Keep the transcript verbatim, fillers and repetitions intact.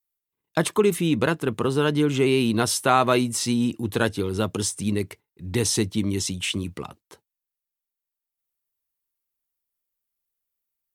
Ačkoliv jí bratr prozradil, že její nastávající utratil za prstýnek desetiměsíční plat.